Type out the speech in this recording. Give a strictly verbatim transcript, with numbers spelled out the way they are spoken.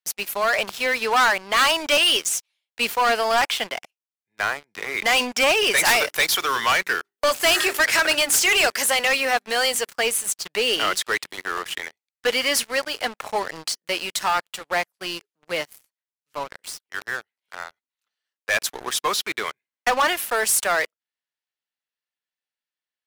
before, and here you are, nine days before the election day. Nine days. Nine days. Thanks, I, for, the, thanks for the reminder. Well, thank you for coming in studio, because I know you have millions of places to be. No, it's great to be here, Roshini. But it is really important that you talk directly with voters. You're here. Uh, that's what we're supposed to be doing. I want to first start